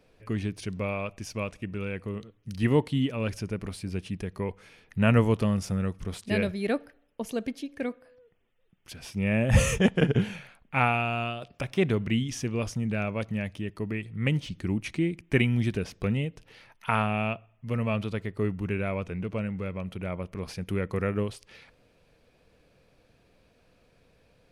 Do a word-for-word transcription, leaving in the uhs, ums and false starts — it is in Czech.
Jakože třeba ty svátky byly jako divoký, ale chcete prostě začít jako na novo ten rok prostě. Na nový rok, oslepičí krok. Přesně. A tak je dobrý si vlastně dávat nějaké jakoby menší krůčky, který můžete splnit a ono vám to tak jako bude dávat ten dopamin, bude vám to dávat vlastně tu jako radost.